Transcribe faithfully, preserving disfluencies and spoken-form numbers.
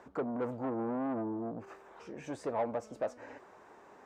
comme Love Guru, ou je, je sais vraiment pas ce qui se passe.